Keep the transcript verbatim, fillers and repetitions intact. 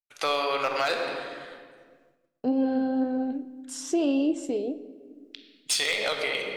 ¿Todo normal? Mm, sí, sí. Sí, ok.